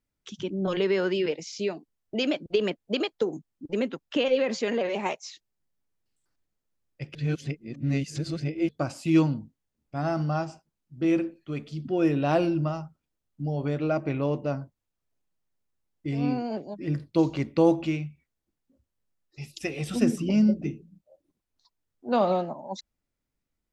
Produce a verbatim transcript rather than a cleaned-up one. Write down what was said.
que, que no le veo diversión. Dime, dime, dime tú, dime tú, ¿qué diversión le ves a eso? Es que eso se, eso se, es pasión. Nada más ver tu equipo del alma mover la pelota, el, mm. el toque-toque. Eso se siente. No, no, no.